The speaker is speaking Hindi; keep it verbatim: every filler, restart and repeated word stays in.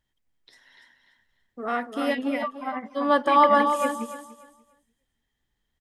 बाकी यार तुम बताओ बस।